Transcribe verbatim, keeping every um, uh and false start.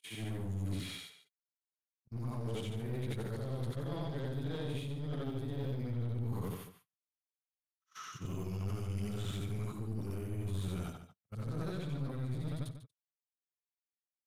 Мало человека казалось громко, отделяющей мир от деяния духов. Что язык удавился? Озадаченно произнес